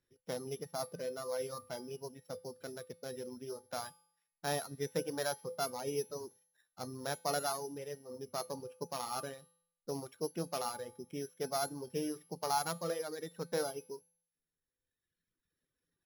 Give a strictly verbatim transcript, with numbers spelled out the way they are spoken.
Family के साथ रहना भाई और फैमिली को भी सपोर्ट करना कितना जरूरी होता है। अब जैसे कि मेरा छोटा भाई है, तो अब मैं पढ़ रहा हूँ, मेरे मम्मी पापा मुझको पढ़ा रहे हैं, तो मुझको क्यों पढ़ा रहे हैं, क्योंकि उसके बाद मुझे ही उसको पढ़ाना पड़ेगा, मेरे छोटे भाई को।